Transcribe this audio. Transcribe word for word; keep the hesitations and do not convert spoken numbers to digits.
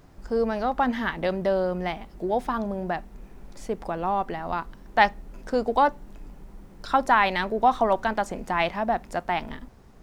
คือมันก็ปัญหาเดิมๆแหละกูก็ฟังมึงแบบสิบกว่ารอบแล้วอะแต่คือกูก็เข้าใจนะกูก็เคารพการตัดสินใจถ้าแบบจะแต่งอะ